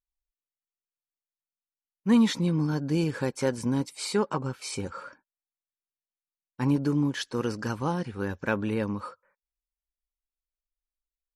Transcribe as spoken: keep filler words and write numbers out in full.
Нынешние молодые хотят знать все обо всех. Они думают, что, разговаривая о проблемах,